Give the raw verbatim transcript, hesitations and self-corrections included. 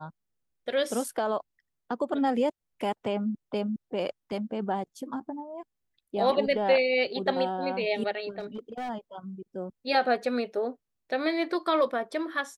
Terus Terus kalau aku pernah lihat kayak tem tempe tempe bacem apa namanya? Yang oh udah tempe udah hitam-hitam itu ya, yang warna hitam hitam. gitu ya, hitam gitu. Iya bacem itu. Cuman itu kalau bacem khas